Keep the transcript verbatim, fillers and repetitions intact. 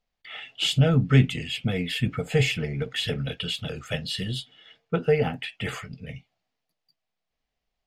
Snow bridges may superficially look similar to snow fences, but they act differently.